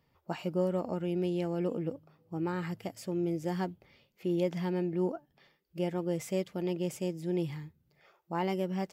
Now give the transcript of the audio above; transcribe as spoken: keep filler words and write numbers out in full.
وحجارة أريمية ولؤلؤ، ومعها كأس من ذهب في يدها مملوء جرجاسات ونجاسات زنيها، وعلى جبهتها